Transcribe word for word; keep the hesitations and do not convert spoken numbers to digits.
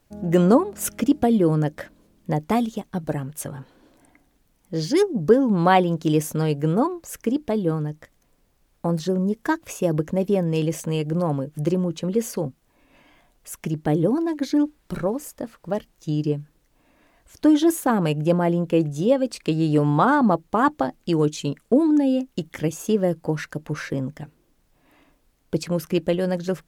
Гном-скриполенок. Наталья Абрамцева. Жил-был маленький лесной гном-скриполенок. Он жил не как все обыкновенные лесные гномы в дремучем лесу. Скриполенок жил просто в квартире. В той же самой, где маленькая девочка, ее мама, папа и очень умная и красивая кошка Пушинка. Почему Скриполенок жил в